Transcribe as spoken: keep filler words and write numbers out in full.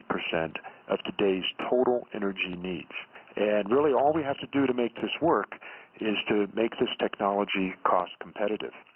percent of today's total energy needs. And really all we have to do to make this work is to make this technology cost competitive.